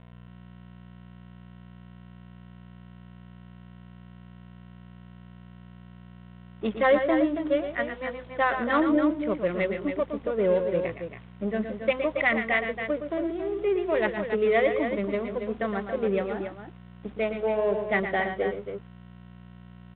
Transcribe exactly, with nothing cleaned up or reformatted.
Y sabes también que a mí me gusta, no mucho, pero me gusta un poquito de ópera. Entonces tengo cantantes, pues también te digo, la facilidad de comprender un poquito más el idioma. Y tengo cantantes